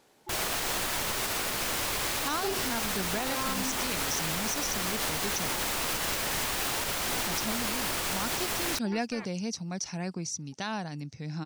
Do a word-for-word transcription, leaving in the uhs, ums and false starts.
I have the relevant skills necessary for the job. 저는 마케팅 전략에 대해 정말 잘 알고 있습니다 라는 표현.